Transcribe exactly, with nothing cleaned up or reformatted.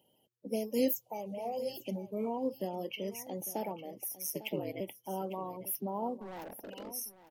They live primarily in rural villages and settlements situated along small waterways.